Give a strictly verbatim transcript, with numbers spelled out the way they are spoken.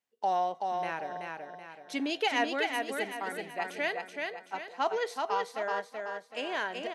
all, all matter. matter. Jamaica, Jamaica Edwards, Edwards is an Army veteran, veteran, a published, published author, author, and